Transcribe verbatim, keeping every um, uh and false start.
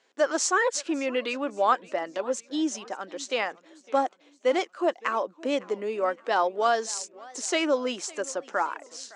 That the science community would want Benda was easy to understand, but that it could outbid the New York Bell was, to say the least, a surprise.